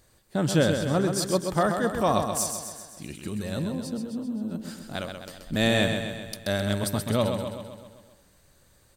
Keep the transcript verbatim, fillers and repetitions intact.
Kanskje, som har litt Scott Parker-prat. De rykker jo ned nå. Neida, vi, eh, vi må snakke om